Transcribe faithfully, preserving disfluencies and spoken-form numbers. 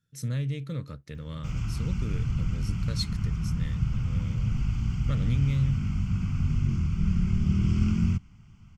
繋いでいくのかっていうのはすごく難しくてですね、あの、まあ、人間